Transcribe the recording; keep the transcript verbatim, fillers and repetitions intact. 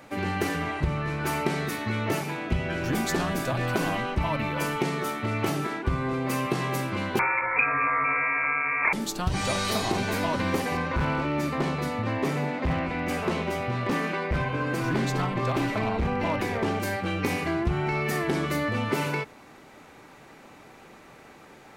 dreamstime dot com audio. dreamstime dot com audio. dreamstime dot com audio.